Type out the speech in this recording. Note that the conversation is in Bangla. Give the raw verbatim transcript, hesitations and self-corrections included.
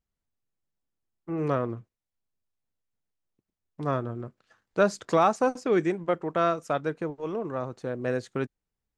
না না না না না, জাস্ট ক্লাস আছে ওই দিন, বাট ওটা স্যারদেরকে বললো, ওরা হচ্ছে ম্যানেজ করে